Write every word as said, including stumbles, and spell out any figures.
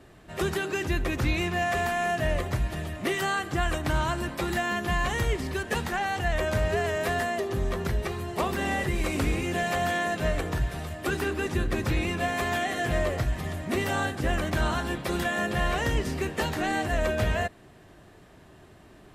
तू जुग जुग जीवे रे निरंजन नाल तू ले ले इश्क दे फेरे वे ओ मेरी हीरे वे तू जुग जुग जीवे रे निरंजन नाल तू ले ले इश्क दे फेरे वे।